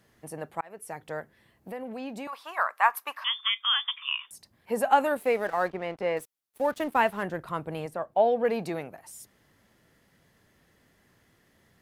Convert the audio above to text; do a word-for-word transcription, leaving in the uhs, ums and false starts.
in the private sector than we do here. That's because his other favorite argument is Fortune five hundred companies are already doing this.